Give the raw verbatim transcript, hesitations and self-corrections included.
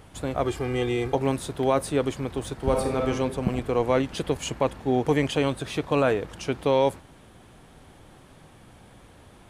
abyśmy mieli ogląd sytuacji, abyśmy tą sytuację na bieżąco monitorowali, czy to w przypadku powiększających się kolejek, czy to